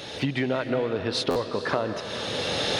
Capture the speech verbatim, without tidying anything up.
If you do not know the historical context